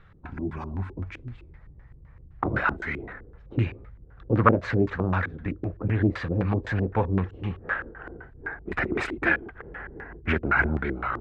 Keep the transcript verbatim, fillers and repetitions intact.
Mluva v očích. Obchází ti, odvracejí tvář, kdy ukryli své mocné pohnutí. Vy tady myslíte, že nahrávím